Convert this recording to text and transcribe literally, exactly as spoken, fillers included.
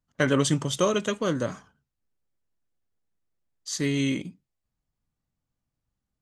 El de los impostores, ¿te acuerdas? Sí,